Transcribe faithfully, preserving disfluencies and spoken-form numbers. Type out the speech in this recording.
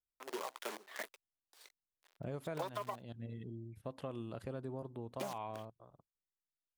عنده اكتر من حاجه. ايوه فعلا، هو احنا طبعا يعني الفترة الأخيرة دي برضو طلع